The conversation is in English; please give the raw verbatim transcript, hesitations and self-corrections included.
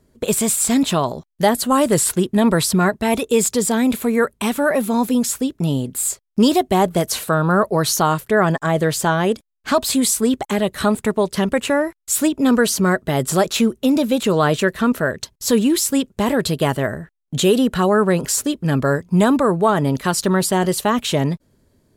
is essential. That's why the Sleep Number Smart Bed is designed for your ever-evolving sleep needs. Need a bed that's firmer or softer on either side? Helps you sleep at a comfortable temperature? Sleep Number Smart Beds let you individualize your comfort, so you sleep better together. J D Power ranks Sleep Number number one in customer satisfaction